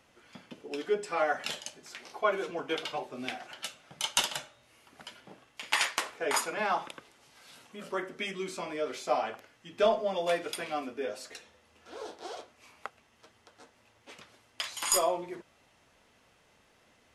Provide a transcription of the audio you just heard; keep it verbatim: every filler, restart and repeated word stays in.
But with a good tire, it's quite a bit more difficult than that. Okay, so now you need to break the bead loose on the other side. You don't want to lay the thing on the disc. So let me get